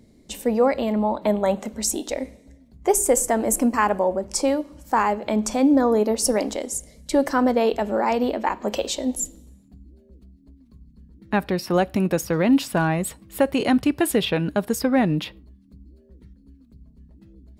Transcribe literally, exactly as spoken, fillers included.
for your animal and length of procedure. This system is compatible with two, five, and ten milliliter syringes to accommodate a variety of applications. After selecting the syringe size, set the empty position of the syringe.